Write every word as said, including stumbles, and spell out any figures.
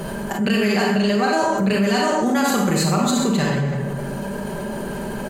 revelado, revelado una sorpresa. Vamos a escucharle.